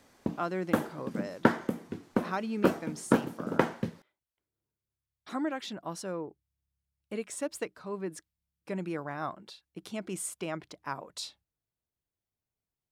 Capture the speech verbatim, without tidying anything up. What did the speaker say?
other than COVID? How do you make them safer? Harm reduction also, it accepts that COVID's going to be around. It can't be stamped out.